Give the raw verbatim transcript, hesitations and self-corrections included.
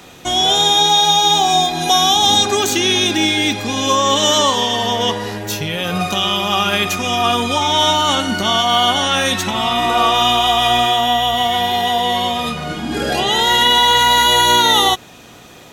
毛主席的歌，千代传，万代唱。